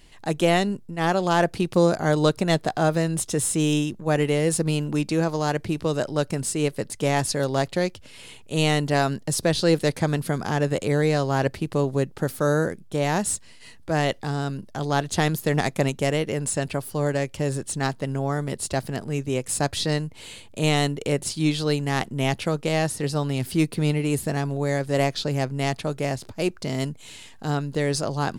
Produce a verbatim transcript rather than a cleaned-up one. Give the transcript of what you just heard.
Again, not a lot of people are looking at the ovens to see what it is. I mean, we do have a lot of people that look and see if it's gas or electric. And um, especially if they're coming from out of the area, a lot of people would prefer gas. But um, a lot of times they're not going to get it in Central Florida because it's not the norm. It's definitely the exception. And it's usually not natural gas. There's only a few communities that I'm aware of that actually have natural gas piped in. Um, there's a lot